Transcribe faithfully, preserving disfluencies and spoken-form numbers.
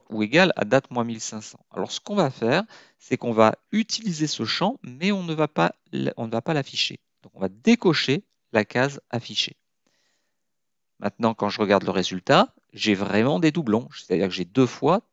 ou égale à date moins mille cinq cents. Alors, ce qu'on va faire, c'est qu'on va utiliser ce champ, mais on ne va pas, on ne va pas l'afficher. Donc, on va décocher la case affichée. Maintenant, quand je regarde le résultat, j'ai vraiment des doublons. C'est-à-dire que j'ai deux fois